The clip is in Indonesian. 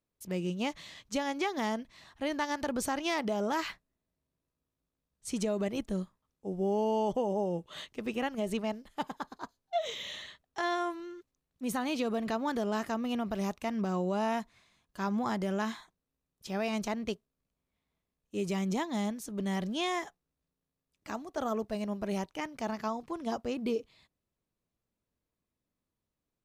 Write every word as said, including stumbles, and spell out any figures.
sebagainya. Jangan-jangan rintangan terbesarnya adalah si jawaban itu. Wow, kepikiran gak sih men? um, Misalnya jawaban kamu adalah kamu ingin memperlihatkan bahwa kamu adalah cewek yang cantik. Ya jangan-jangan sebenarnya kamu terlalu pengen memperlihatkan karena kamu pun gak pede